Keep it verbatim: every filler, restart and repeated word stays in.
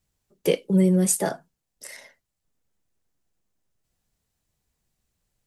って思いました。